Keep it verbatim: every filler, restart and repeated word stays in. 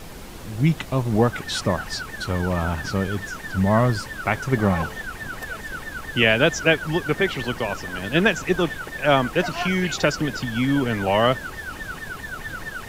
week of work starts. So uh, so it's tomorrow's back to the grind. Yeah, that's that. Look, the pictures looked awesome, man, and that's it. Look, um, that's a huge testament to you and Laura.